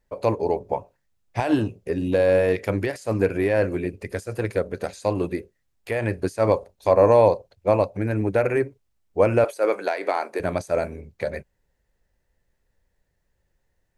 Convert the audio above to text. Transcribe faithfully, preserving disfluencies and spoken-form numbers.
ابطال اوروبا، هل اللي كان بيحصل للريال والانتكاسات اللي كانت بتحصل له دي كانت بسبب قرارات غلط من المدرب، ولا بسبب اللعيبه عندنا مثلا كانت؟